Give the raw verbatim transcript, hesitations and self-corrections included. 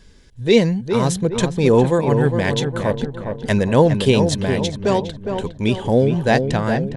Then, then Ozma took Ozma me over took on her magic carpet, carpet, and the Gnome and King's the Gnome magic belt took me home that time.